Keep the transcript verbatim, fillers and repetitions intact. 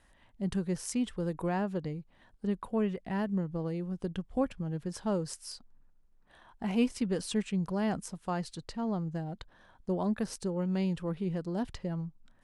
and took his seat with a gravity that accorded admirably with the deportment of his hosts. A hasty but searching glance sufficed to tell him that, though Uncas still remained where he had left him,